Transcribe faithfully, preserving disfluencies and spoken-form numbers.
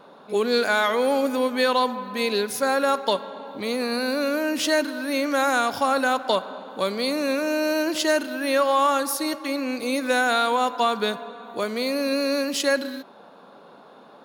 قل أعوذ برب الفلق من شر ما خلق ومن شر غاسق إذا وقب ومن شر